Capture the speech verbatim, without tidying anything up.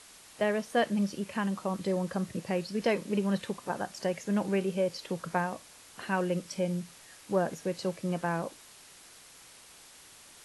there are certain things that you can and can't do on company pages. We don't really want to talk about that today because we're not really here to talk about how LinkedIn works. We're talking about